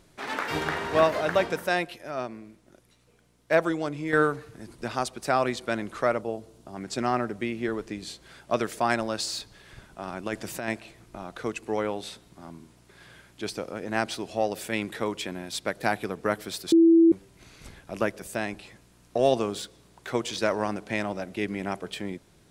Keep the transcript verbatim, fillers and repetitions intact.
Well, I'd like to thank um, everyone here. The hospitality's been incredible. Um, it's an honor to be here with these other finalists. Uh, I'd like to thank uh, Coach Broyles, um, just a, an absolute Hall of Fame coach and a spectacular breakfast. I'd like to thank all those coaches that were on the panel that gave me an opportunity